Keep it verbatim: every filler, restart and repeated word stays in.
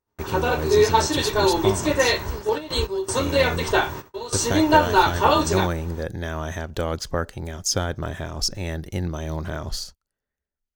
働く走る時間を見つけてトレーニングを積んでやってきたこの市民ランナー川内が knowing that now I have dogs barking outside my house and in my own house